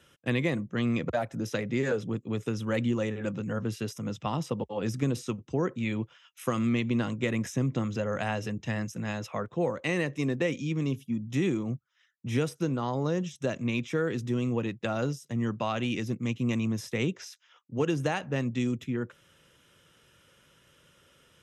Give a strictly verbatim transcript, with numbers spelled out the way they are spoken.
And again, bringing it back to this idea is with, with as regulated of the nervous system as possible is going to support you from maybe not getting symptoms that are as intense and as hardcore. And at the end of the day, even if you do, just the knowledge that nature is doing what it does and your body isn't making any mistakes, what does that then do to your